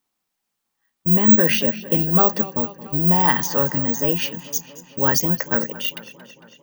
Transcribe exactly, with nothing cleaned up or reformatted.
Membership in multiple mass organizations was encouraged.